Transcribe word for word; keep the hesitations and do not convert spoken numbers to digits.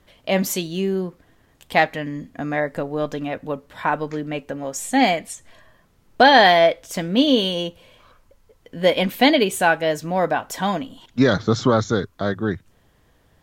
M C U Captain America wielding it would probably make the most sense. But to me, the Infinity Saga is more about Tony. Yes, that's what I said. I agree.